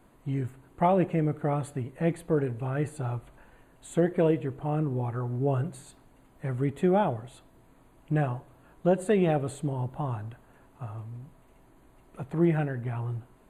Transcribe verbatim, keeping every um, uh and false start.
You've probably came across the expert advice of circulate your pond water once every two hours. Now, let's say you have a small pond, um, a three hundred gallon